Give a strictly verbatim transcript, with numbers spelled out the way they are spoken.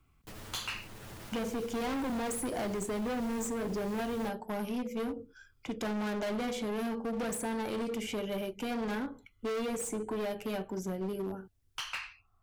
Rafiki yangu Mercy alizaliwa mwezi wa Januari na kwa hivyo tutamwandalia sherehe kubwa sana ili tusherehekee na yeye siku yake ya kuzaliwa.